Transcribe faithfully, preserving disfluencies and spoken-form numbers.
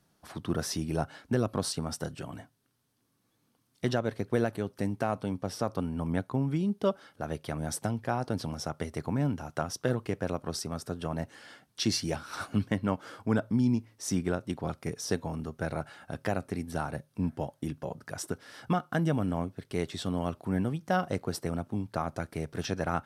futura sigla della prossima stagione. E già perché quella che ho tentato in passato non mi ha convinto, la vecchia mi ha stancato, insomma sapete com'è andata, spero che per la prossima stagione ci sia almeno una mini sigla di qualche secondo per eh, caratterizzare un po' il podcast. Ma andiamo a noi perché ci sono alcune novità e questa è una puntata che precederà